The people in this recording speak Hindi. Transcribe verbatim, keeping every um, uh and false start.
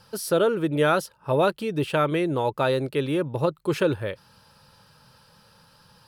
सरल विन्यास हवा की दिशा में नौकायन के लिए बहुत कुशल है।